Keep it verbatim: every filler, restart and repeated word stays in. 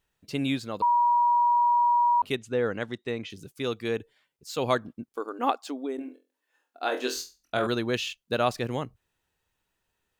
continues and all the kids there and everything. She's a feel good. It's so hard for her not to win. I just, I really wish that Asuka had won.